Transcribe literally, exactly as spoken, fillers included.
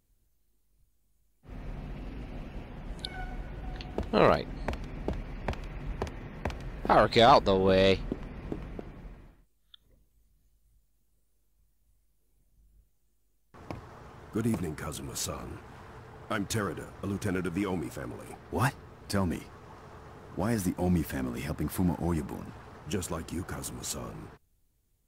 Alright. Power, get out the way. Good evening, Kazuma-san. I'm Terada, a lieutenant of the Omi family. What? Tell me. Why is the Omi family helping Fuma Oyabun? Just like you, Kazuma-san.